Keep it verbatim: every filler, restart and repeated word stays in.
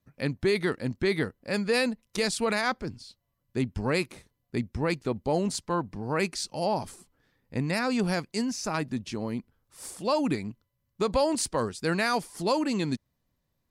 and bigger and bigger. And then guess what happens? They break. They break. The bone spur breaks off. And now you have inside the joint floating the bone spurs. They're now floating in the